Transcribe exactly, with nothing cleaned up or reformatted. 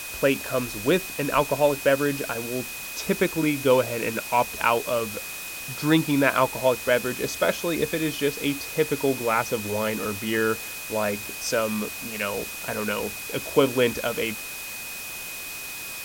plate comes with an alcoholic beverage, I will typically go ahead and opt out of drinking that alcoholic beverage, especially if it is just a typical glass of wine or beer, like some, you know, I don't know, equivalent of a